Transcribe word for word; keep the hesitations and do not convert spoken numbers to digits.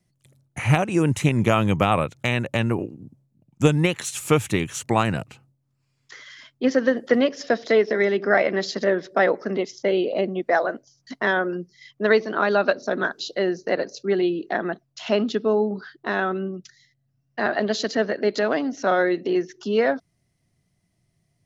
How do you intend going about it? And and the Next fifty, explain it. Yeah, so the, the Next fifty is a really great initiative by Auckland F C and New Balance. Um, and the reason I love it so much is that it's really um, a tangible um, uh, initiative that they're doing. So there's gear